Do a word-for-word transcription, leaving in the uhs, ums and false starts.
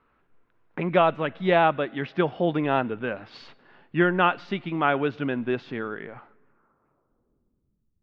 And God's like, yeah, but you're still holding on to this. You're not seeking my wisdom in this area.